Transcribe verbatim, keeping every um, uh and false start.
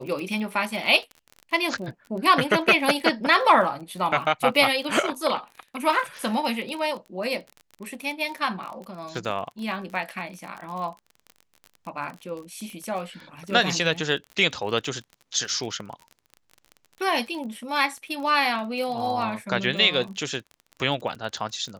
有一天就发现，哎，他那个股股票名称变成一个 number 了，你知道吗？就变成一个数字了。我说啊，怎么回事？因为我也不是天天看嘛，我可能是的，一两礼拜看一下，然后好吧，就吸取教训吧。那你现在就是定投的就是指数是吗？对，定什么 S P Y 啊、V O O 啊、哦、什么的。感觉那个就是不用管它，长期是能